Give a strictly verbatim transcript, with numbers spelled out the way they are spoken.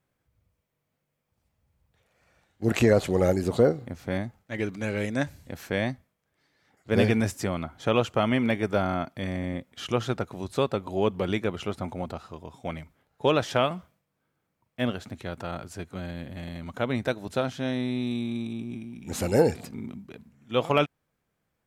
מול קריית שמונה, אני זוכר. יפה. נגד בני ריינה. יפה. ונגד נס ציונה. שלוש פעמים נגד שלושת הקבוצות הגרועות בליגה בשלושת המקומות האחרונים. כל השאר, אין רשניקיה, זה מכבי נהייתה קבוצה שהיא... מסננת. לא יכולה...